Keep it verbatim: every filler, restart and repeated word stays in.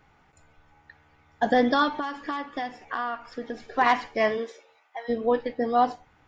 Other no-prize contests asked readers questions and rewarded the most